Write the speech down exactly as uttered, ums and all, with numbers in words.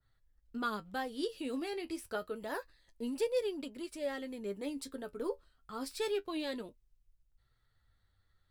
మా అబ్బాయి హ్యుమానిటీస్ కాకుండా ఇంజనీరింగ్ డిగ్రీ చేయాలని నిర్ణయించుకున్నప్పుడు ఆశ్చర్యపోయాను.